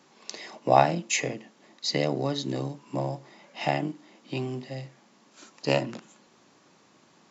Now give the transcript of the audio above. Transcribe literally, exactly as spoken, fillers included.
Why should there was no more harm in the them?